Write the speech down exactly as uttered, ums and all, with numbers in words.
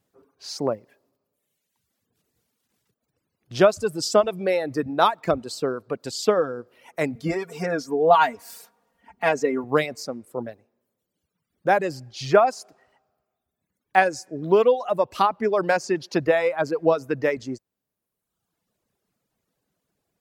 slave. Just as the Son of Man did not come to serve, but to serve and give his life as a ransom for many. That is just as little of a popular message today as it was the day Jesus.